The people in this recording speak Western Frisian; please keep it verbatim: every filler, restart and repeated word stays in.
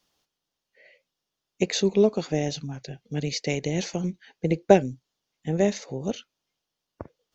Ik soe gelokkich wêze moatte, mar ynstede dêrfan bin ik bang, en wêrfoar?